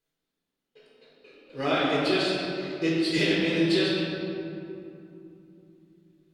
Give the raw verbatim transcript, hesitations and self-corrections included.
Right? It just, it, it, it just